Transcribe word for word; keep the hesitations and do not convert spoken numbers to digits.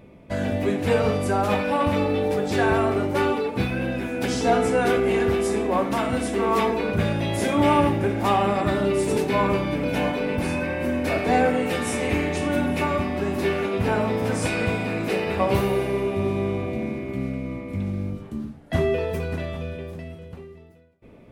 We built our home for child alone, a shelter into our mother's room, two open hearts, two wandering walls, barbarian siege will fumbling helplessly and cold.